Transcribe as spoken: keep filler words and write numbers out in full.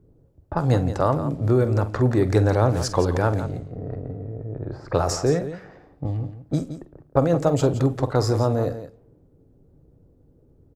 Pamiętam, byłem na próbie generalnej z kolegami z klasy i pamiętam, że był pokazywany